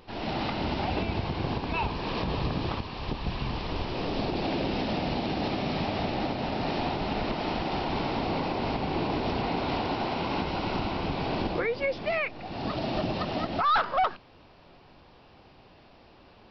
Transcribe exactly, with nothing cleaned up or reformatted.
Where's your stick?